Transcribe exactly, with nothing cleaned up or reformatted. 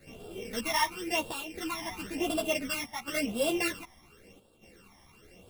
అయితే రాత్రి సాయంత్రం పిచ్చిగడిలో జరిగిపోయిన సభలో ఏం